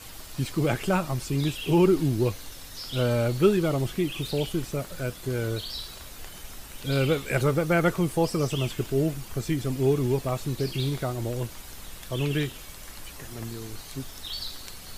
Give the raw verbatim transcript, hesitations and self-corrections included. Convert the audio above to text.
De skulle være klar om senest otte uger. Øh, ved I, hvad der måske kunne forestille sig, at... Øh, øh, hvad, altså, hvad, hvad, hvad kunne vi forestille os, at man skal bruge præcis om otte uger, bare sådan den ene gang om året? Har du nogen idé? Skal man jo